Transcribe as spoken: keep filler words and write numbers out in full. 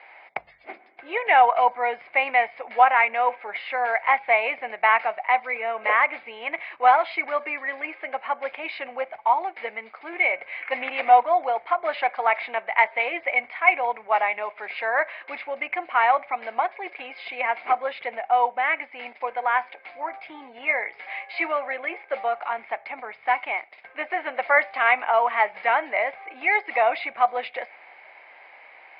You know Oprah's famous What I Know For Sure essays in the back of every O magazine. Well, she will be releasing a publication with all of them included. The media mogul will publish a collection of the essays entitled What I Know For Sure, which will be compiled from the monthly piece she has published in the O magazine for the last fourteen years. She will release the book on September second. This isn't the first time O has done this. Years ago, she published a